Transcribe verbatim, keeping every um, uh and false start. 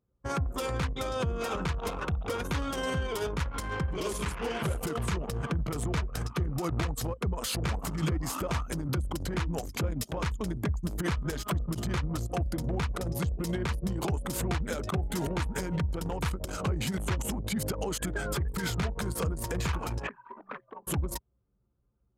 Perfektion in Person, Gameboy Bones war immer schon für die Ladies da, in den Diskotheken auf kleinen Parts und den Texten fehlten. Er spricht mit jedem, ist auf dem Boot, kann sich benehmen, ist nie rausgeflogen. Er kauft die Hosen, er liebt sein Outfit, High Heels auch so tief der Ausschnitt, trägt viel Schmuck, ist alles echt geil. So ist